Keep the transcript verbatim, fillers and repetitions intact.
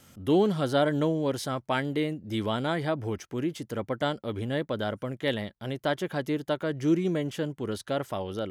दोन हजार णव वर्सा पांडेन दीवाना ह्या भोजपुरी चित्रपटांत अभिनय पदार्पण केलें आनी ताचे खातीर ताका ज्युरी मेन्शन पुरस्कार फावो जालो.